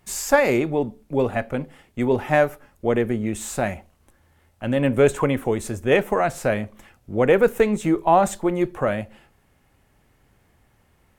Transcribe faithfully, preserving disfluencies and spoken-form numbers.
say will, will happen. You will have whatever you say. And then in verse twenty-four, he says, therefore I say, whatever things you ask when you pray,